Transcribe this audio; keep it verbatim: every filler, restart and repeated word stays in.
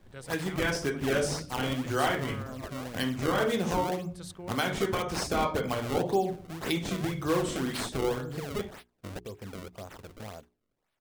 As you guessed it, yes, I am driving. I'm driving home. I'm actually about to stop at my local H E B grocery store.